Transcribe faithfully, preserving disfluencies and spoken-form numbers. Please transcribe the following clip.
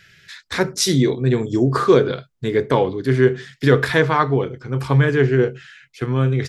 它既有那种游客的那个道路，就是比较开发过的，可能旁边就是什么那个